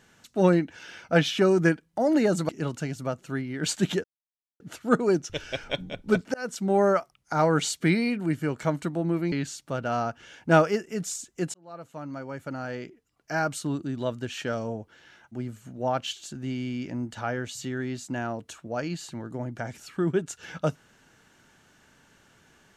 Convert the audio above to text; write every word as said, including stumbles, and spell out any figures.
point, a show that only has about, it'll take us about three years to get through it, but that's more our speed. We feel comfortable moving, but uh, no, it, it's it's a lot of fun. My wife and I absolutely love the show. We've watched the entire series now twice, and we're going back through it a